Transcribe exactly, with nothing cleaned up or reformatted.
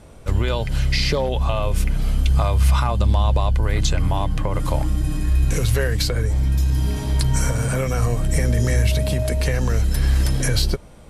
A real show of, of how the mob operates and mob protocol. It was very exciting. Uh, I don't know how Andy managed to keep the camera as still